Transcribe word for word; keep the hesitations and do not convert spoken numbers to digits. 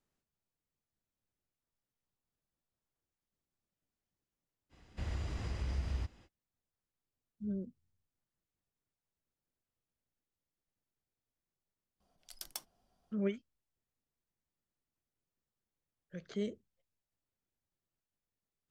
Mmh. Oui. OK.